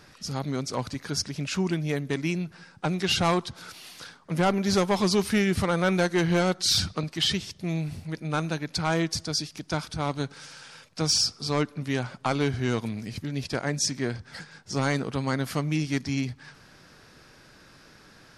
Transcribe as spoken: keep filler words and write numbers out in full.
So haben wir uns auch die christlichen Schulen hier in Berlin angeschaut. Und wir haben in dieser Woche so viel voneinander gehört und Geschichten miteinander geteilt, dass ich gedacht habe, das sollten wir alle hören. Ich will nicht der Einzige sein oder meine Familie, die